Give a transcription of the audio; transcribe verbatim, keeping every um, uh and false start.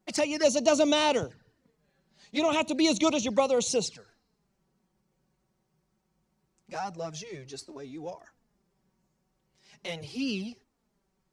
I tell you this, it doesn't matter. You don't have to be as good as your brother or sister. God loves you just the way you are. And he